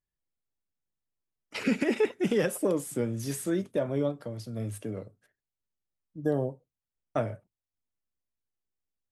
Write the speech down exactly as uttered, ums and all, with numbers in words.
いや、そうっすよね。自炊ってあんま言わんかもしれないですけど。でも、はい。